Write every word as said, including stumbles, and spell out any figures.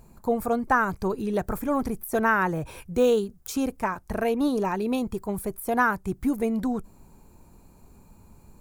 confrontato il profilo nutrizionale dei circa tremila alimenti confezionati più venduti